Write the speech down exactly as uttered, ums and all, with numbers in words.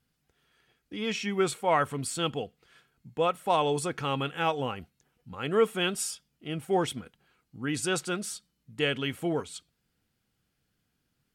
The issue is far from simple, but follows a common outline. Minor offense, enforcement. Resistance, deadly force.